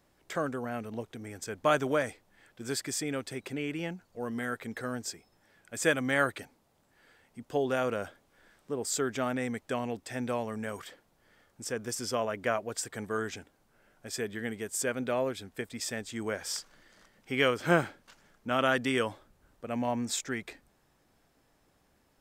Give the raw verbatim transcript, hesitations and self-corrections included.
turned around and looked at me and said, "By the way, does this casino take Canadian or American currency?" I said, "American." He pulled out a little Sir John A. Macdonald ten dollar note and said, "This is all I got, what's the conversion?" I said, "You're going to get seven dollars and fifty cents U S. He goes, "Huh, not ideal, but I'm on the streak."